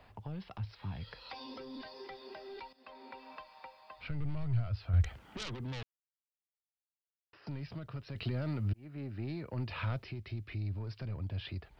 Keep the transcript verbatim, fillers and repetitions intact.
Rolf Asfalk. Schönen guten Morgen, Herr Asfalk. Ja, guten Morgen. Zunächst mal kurz erklären, W W W und H T T P, wo ist da der Unterschied?